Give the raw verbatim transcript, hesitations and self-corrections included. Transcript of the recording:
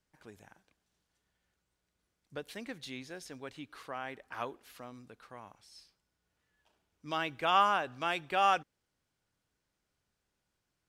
exactly that. But think of Jesus and what he cried out from the cross. My God, my God.